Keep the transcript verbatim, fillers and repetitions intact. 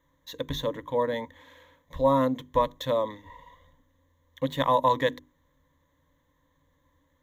episode recording planned, but um, but yeah, I'll, I'll get